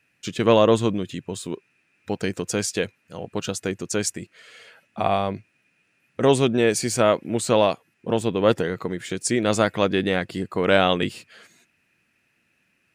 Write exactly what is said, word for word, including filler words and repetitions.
určite veľa rozhodnutí po, po tejto ceste, alebo počas tejto cesty. A rozhodne si sa musela rozhodovať, tak ako my všetci, na základe nejakých ako reálnych